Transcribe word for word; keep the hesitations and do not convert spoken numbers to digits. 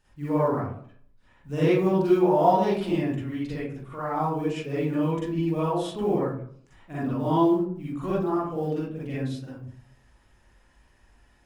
You are right. They will do all they can to retake the corral which they know to be well stored, and alone you could not hold it against them.